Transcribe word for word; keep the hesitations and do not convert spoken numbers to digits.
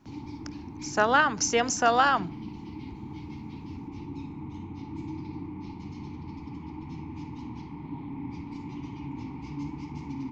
салам всем салам!